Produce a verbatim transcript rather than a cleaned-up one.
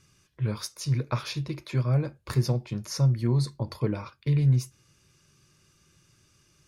Leur style architectural présente une symbiose entre l'art hellénistique